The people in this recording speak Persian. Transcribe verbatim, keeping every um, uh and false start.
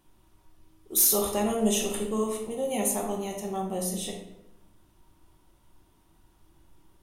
دوست دخترم به شوخی گفت میدونی عصبانیت من باعث